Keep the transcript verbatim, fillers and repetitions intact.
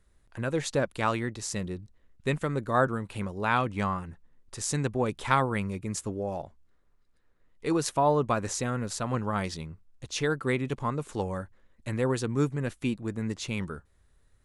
Another step Galliard descended, then from the guardroom came a loud yawn, to send the boy cowering against the wall. It was followed by the sound of someone rising, a chair grated upon the floor, and there was a movement of feet within the chamber.